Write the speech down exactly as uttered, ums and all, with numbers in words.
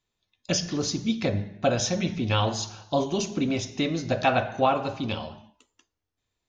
Es classifiquen per a semifinals els dos primers temps de cada quart de final.